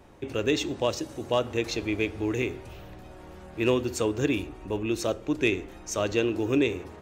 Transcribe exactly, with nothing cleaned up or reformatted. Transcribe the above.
प्रदेश उपाध्यक्ष विवेक बोढे, विनोद चौधरी, बबलू सातपुते, साजन गोहने,